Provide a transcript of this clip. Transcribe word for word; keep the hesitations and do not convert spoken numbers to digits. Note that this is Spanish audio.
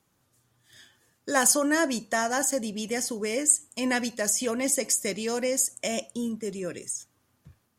La zona habitada se divide a su vez en habitaciones exteriores e interiores.